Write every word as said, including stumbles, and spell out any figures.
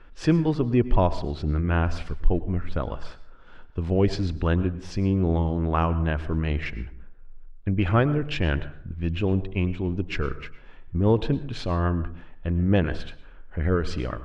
Symbols of the apostles in the Mass for Pope Marcellus. The voices blended, singing alone, loud in affirmation. And behind their chant, the vigilant angel of the Church, militant, disarmed, and menaced her heresiarch.